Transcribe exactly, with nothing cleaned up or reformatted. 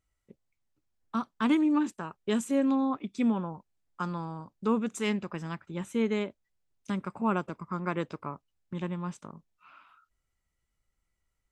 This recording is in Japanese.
あ、あれ見ました。野生の生き物、あの、動物園とかじゃなくて野生で、なんかコアラとかカンガルーとか見られました？